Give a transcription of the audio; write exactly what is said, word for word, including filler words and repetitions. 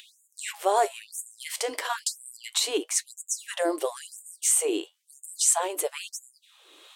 Volume, shift and contour the cheeks with derm volume. C. Signs of age.